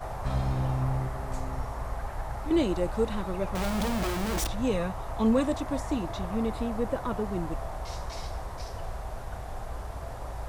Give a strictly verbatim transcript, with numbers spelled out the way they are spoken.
UNIDA could have a referendum by next year on whether to proceed to unity with the other windward.